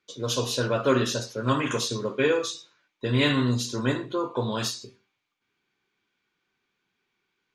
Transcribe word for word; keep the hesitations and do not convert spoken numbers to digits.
Los observatorios astronómicos europeos tenían un instrumento como este.